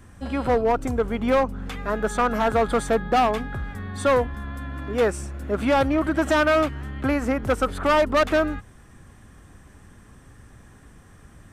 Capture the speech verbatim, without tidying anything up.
Thank you for watching the video, and the sun has also set down. So yes, if you are new to the channel, please hit the subscribe button.